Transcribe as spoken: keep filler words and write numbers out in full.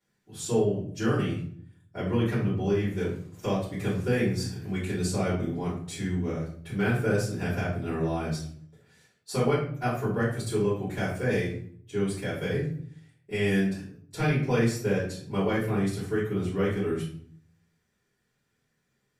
soul journey, I've really come to believe that thoughts become things, and we can decide we want to uh, to manifest and have happen in our lives. So I went out for breakfast to a local cafe, Joe's Cafe, and tiny place that my wife and I used to frequent as regulars.